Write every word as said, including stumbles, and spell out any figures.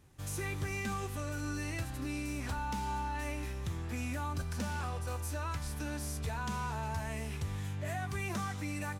Take me over, lift me high. Beyond the clouds, I'll touch the sky. Every heartbeat I